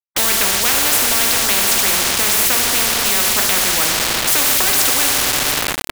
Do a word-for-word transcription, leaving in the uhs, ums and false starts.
Going to Wellness Manager Main Street is something new for everyone. So first we